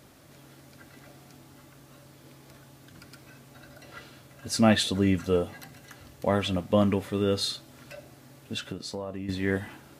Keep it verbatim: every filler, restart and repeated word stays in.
It's nice to leave the wires in a bundle for this, just because it's a lot easier.